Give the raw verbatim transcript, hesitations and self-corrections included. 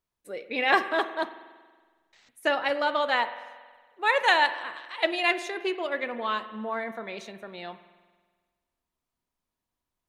sleep, you know? So I love all that. Martha, I mean, I'm sure people are going to want more information from you.